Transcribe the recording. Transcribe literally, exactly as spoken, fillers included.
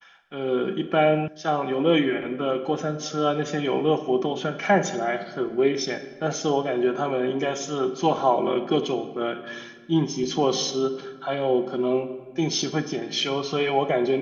呃，一般像游乐园的过山车啊，那些游乐活动，虽然看起来很危险，但是我感觉他们应该是做好了各种的应急措施，还有可能定期会检修，所以我感觉